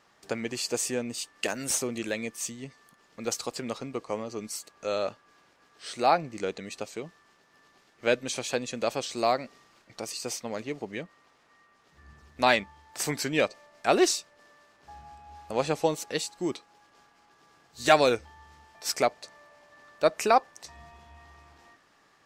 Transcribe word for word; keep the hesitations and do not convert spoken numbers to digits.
damit ich das hier nicht ganz so in die Länge ziehe und das trotzdem noch hinbekomme, sonst äh, schlagen die Leute mich dafür. Werden mich wahrscheinlich schon dafür schlagen, dass ich das nochmal hier probiere. Nein, das funktioniert. Ehrlich? Da war ich ja vor uns echt gut. Jawohl, das klappt. Das klappt.